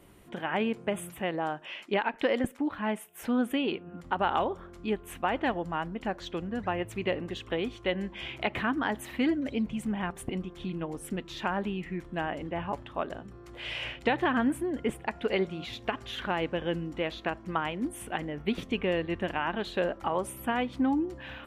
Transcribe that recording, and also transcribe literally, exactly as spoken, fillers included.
Drei Bestseller. Ihr aktuelles Buch heißt Zur See, aber auch ihr zweiter Roman Mittagsstunde war jetzt wieder im Gespräch, denn er kam als Film in diesem Herbst in die Kinos mit Charlie Hübner in der Hauptrolle. Dörte Hansen ist aktuell die Stadtschreiberin der Stadt Mainz, eine wichtige literarische Auszeichnung.